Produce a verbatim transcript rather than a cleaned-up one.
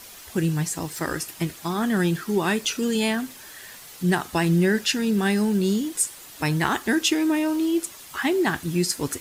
putting myself first and honoring who I truly am, not by nurturing my own needs, by not nurturing my own needs, I'm not useful to